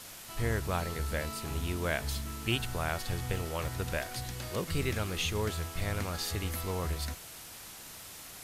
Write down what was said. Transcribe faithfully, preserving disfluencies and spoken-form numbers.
Paragliding events in the U S Beach Blast has been one of the best. Located on the shores of Panama City, Florida,